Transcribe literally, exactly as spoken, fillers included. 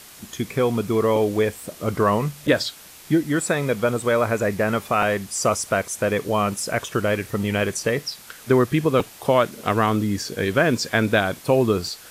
to kill Maduro with a drone? Yes. You're, you're saying that Venezuela has identified suspects that it wants extradited from the United States? There were people that caught around these events and that told us